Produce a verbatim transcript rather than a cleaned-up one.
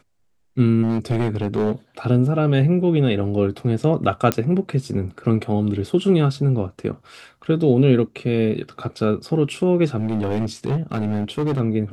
음, 되게 그래도 다른 사람의 행복이나 이런 걸 통해서 나까지 행복해지는 그런 경험들을 소중히 하시는 것 같아요. 그래도 오늘 이렇게 각자 서로 추억에 잠긴 여행지들 아니면 추억에 담긴